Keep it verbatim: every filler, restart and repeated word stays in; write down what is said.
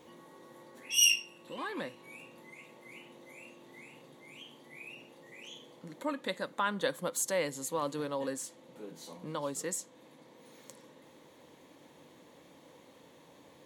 Blimey. He'll probably pick up Banjo from upstairs as well, doing all his noises.